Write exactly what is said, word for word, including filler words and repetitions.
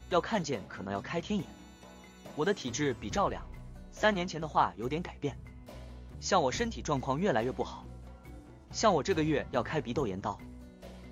要看见可能要开天眼。我的体质比赵亮三年前的话有点改变，像我身体状况越来越不好，像我这个月要开鼻窦炎刀，